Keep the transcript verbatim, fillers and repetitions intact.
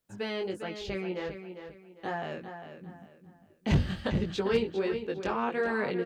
husband is like sharing a, a, a joint with the daughter, and